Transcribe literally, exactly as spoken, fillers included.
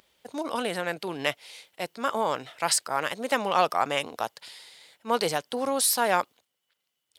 Et mulla oli sellainen tunne, että mä oon raskaana, että miten mulla alkaa menkat. Me oltiin siellä Turussa ja